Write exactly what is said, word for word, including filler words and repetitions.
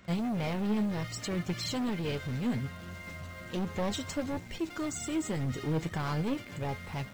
in Merriam-Webster dictionary에 보면 A vegetable pickle seasoned with garlic, red pepper,